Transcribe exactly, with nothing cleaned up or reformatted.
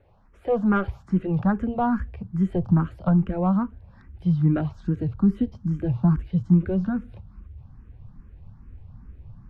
seize mars, Stephen Kaltenbach. dix-sept mars, On Kawara. dix-huit mars, Joseph Kosuth. dix-neuf mars, Christine Kozlov.